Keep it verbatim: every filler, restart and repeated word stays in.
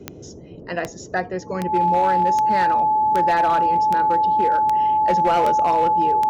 And I suspect there's going to be more in this panel for that audience member to hear, as well as all of you.